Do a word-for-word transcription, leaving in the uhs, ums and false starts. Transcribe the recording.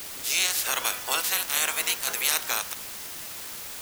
G S herbal wholesale Ayurvedic अद्वियात का